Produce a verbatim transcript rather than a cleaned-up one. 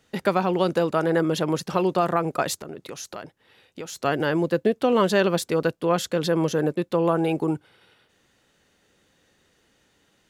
ehkä vähän luonteeltaan enemmän semmoiset, että halutaan rankaista nyt jostain, jostain näin. Mutta nyt ollaan selvästi otettu askel semmoiseen, että nyt ollaan niin kuin